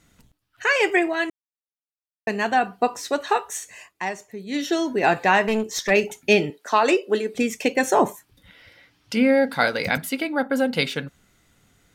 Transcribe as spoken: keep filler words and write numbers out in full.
Hi everyone, another Books with Hooks. As per usual, we are diving straight in. Carly, will you please kick us off? Dear Carly, I'm seeking representation